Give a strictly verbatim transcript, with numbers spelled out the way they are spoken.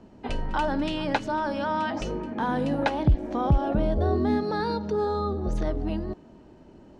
All of me is all yours. Are you ready for rhythm and my blues? Every